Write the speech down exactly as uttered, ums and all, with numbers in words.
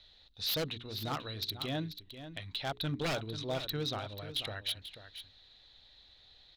The subject was not raised again, and Captain Blood was left to his idle abstraction.